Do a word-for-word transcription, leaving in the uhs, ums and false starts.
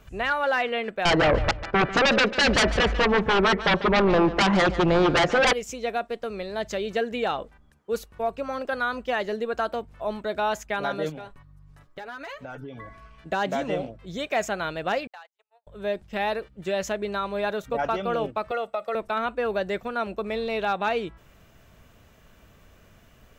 नया वाला आइलैंड पे आ जाओ। तो चलो देखते हैं जैक्सस को वो फेवरेट पोकेमॉन मिलता है कि नहीं। वैसे यार इसी जगह पे तो मिलना चाहिए, जल्दी आओ। उस पोकेमॉन का नाम क्या है जल्दी बता तो ओम प्रकाश, क्या नाम है उसका? क्या नाम है? डाजिमो। डाजिमो, ये कैसा नाम है भाई? डाजिमो, खैर जो ऐसा भी नाम हो यार उसको पकड़ो पकड़ो पकड़ो। कहाँ पे होगा देखो ना, हमको मिल नहीं रहा भाई।